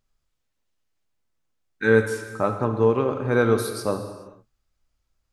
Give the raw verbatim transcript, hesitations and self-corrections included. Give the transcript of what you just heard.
Evet kankam doğru. Helal olsun sana.